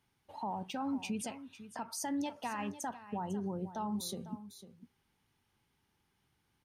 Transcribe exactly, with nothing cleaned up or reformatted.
何莊主席及新一屆執委會當選